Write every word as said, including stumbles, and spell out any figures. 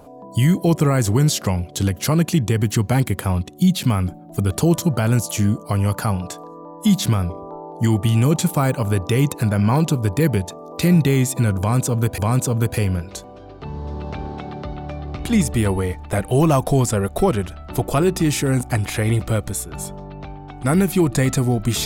You authorize Winstrong to electronically debit your bank account each month for the total balance due on your account. Each month, you will be notified of the date and the amount of the debit ten days in advance of the, advance of the payment. Please be aware that all our calls are recorded for quality assurance and training purposes. None of your data will be shared